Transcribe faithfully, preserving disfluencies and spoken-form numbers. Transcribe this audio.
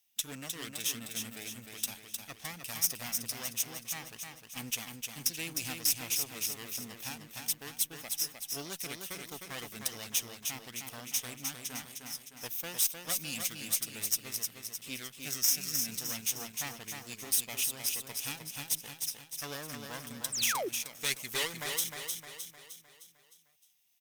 to another edition of Innovation Protect, a podcast about intellectual property. I'm John, and today we have a special visitor from the patent experts with us. We'll look at a critical part of intellectual property called trademark drawings. But first, let me introduce today's visitor. Peter is a seasoned intellectual property legal specialist at the patent experts. Hello and welcome to the show. Thank you very much.